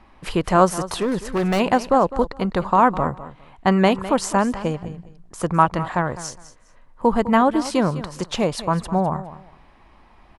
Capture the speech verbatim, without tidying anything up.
If he tells the truth, we may as well put into harbour and make for Sandhaven, said Martin Harris, who had now resumed the chase once more.